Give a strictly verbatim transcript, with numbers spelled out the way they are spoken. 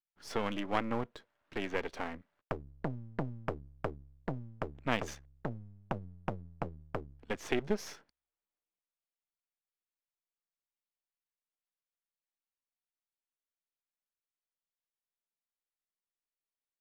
so only one note plays at a time. Nice. Let's save this.